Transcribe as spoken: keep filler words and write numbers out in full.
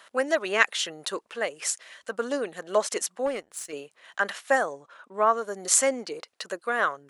When the reaction took place, the balloon had lost its buoyancy and fell rather than descended to the ground.